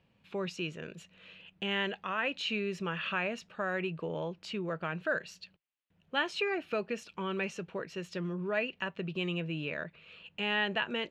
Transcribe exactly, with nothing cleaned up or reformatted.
Four seasons. And I choose my highest priority goal to work on first. Last year, I focused on my support system right at the beginning of the year, and that meant